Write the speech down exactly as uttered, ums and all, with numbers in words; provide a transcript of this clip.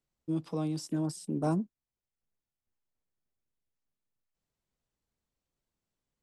Polonya sinemasından.